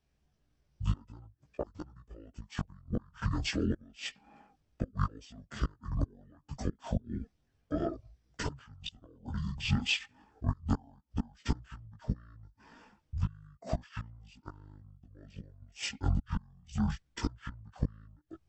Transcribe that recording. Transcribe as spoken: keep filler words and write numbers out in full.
identity politics are being waged against all of us, but we also can't ignore like the cultural uh, tensions that already exist. I mean, there, there's tension between the Christians and the Muslims and the Jews. There's tension between